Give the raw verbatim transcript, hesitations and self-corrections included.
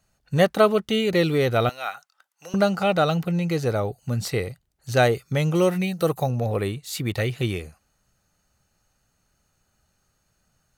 Netravati railway दालांआ मुंदांखा दालांफोरनि गेजेराव मोनसे जाय मैंगल'रनि दरखं महरै सिबिथाय होयो।